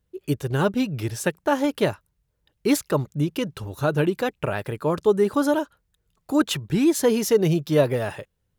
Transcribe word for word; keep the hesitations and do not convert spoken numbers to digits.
इतना भी गिर सकता है क्या? इस कंपनी के धोखाधड़ी का ट्रैक रिकॉर्ड तो देखो ज़रा, कुछ भी सही से नहीं किया गया है।